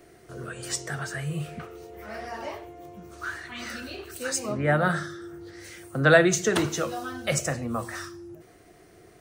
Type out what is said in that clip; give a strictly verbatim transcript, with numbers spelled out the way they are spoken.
Pablo, ahí estabas ahí. Madre mía, fastidiada. Cuando la he visto he dicho, esta es mi moca.